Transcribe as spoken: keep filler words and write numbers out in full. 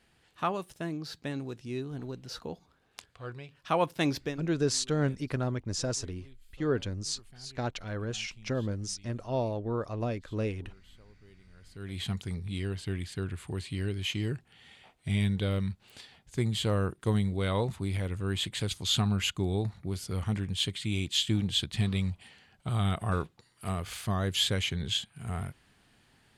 How have things been with you and with the school? Pardon me? How have things been? Under this stern economic necessity, Puritans, Scotch-Irish, Germans, and all were alike laid. We're celebrating our thirty-something year, thirty-third or fourth year this year, and um, things are going well. We had a very successful summer school with one hundred sixty-eight students attending uh, our uh, five sessions uh,